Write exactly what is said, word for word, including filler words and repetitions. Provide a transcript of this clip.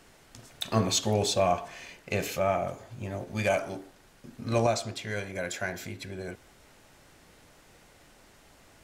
on the scroll saw, if uh, you know, we got the less material, you got to try and feed through the